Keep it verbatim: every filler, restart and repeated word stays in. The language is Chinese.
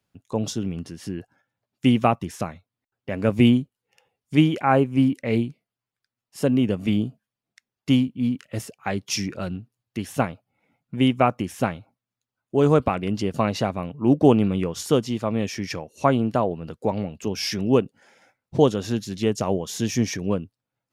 公司的名字是 Viva Design， 两个 V， V I V A， 胜利的 V， D E S I G N Design Viva Design。我也会把连结放在下方，如果你们有设计方面的需求，欢迎到我们的官网做询问，或者是直接找我私讯询问。